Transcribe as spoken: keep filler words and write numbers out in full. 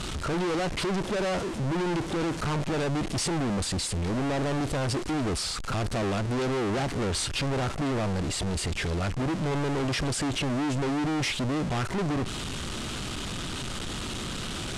kalıyorlar. Çocuklara bulundukları kamplara bir isim bulması isteniyor. Bunlardan bir tanesi Eagles, Kartallar, diğeri Rattlers, Çıngıraklı Yılanlar ismini seçiyorlar. Grup modlarının oluşması için yüzme, yürüyüş gibi farklı grup